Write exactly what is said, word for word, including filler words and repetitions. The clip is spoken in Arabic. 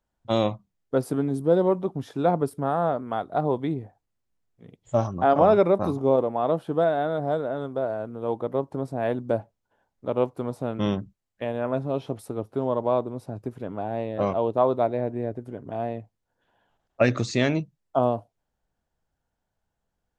اه. بس بالنسبه لي برضك مش اللي احبس معاه مع القهوه بيها يعني. انا فاهمك، وانا اه جربت فاهم. سجاره ما اعرفش بقى، انا هل انا بقى انا لو جربت مثلا علبه، جربت مثلا، امم. يعني انا مثلا اشرب سيجارتين ورا بعض مثلا هتفرق معايا، اه. او اتعود عليها دي هتفرق معايا. ايكوس يعني. اه.